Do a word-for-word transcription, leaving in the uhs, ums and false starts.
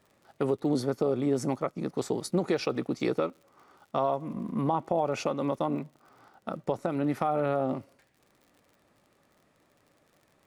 e votuesve të Lidhjes Demokratike të Kosovës. Nuk e shoh diku tjetër. Ma parë shoh, domethënë, po them në një farë